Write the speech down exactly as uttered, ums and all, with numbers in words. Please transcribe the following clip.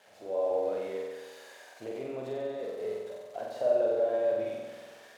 हुआ होगा ये, लेकिन मुझे अच्छा लग रहा है अभी